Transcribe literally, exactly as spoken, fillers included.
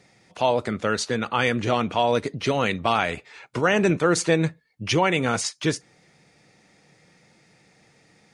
Pollock and Thurston. I am John Pollock, joined by Brandon Thurston, joining us just